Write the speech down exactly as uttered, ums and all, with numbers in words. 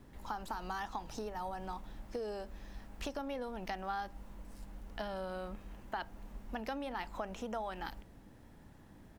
ความสามารถของพี่แล้ววันเนาะคือพี่ก็ไม่รู้เหมือนกันว่าเออแบบมันก็มีหลายคนที่โดนอะ